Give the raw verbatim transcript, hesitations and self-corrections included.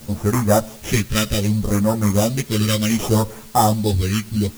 con Florida se trata de un Renault Megane de color amarillo, ambos vehículos